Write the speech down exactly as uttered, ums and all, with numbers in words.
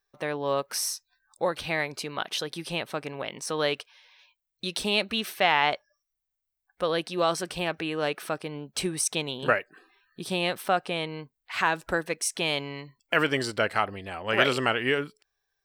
their looks or caring too much. Like, you can't fucking win. So, like, you can't be fat, but, like, you also can't be, like, fucking too skinny. Right. You can't fucking have perfect skin. Everything's a dichotomy now. Like, right. It doesn't matter. You,